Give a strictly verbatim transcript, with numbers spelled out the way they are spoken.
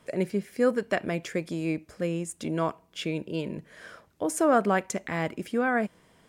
And if you feel that that may trigger you, please do not tune in. Also, I'd like to add, if you are a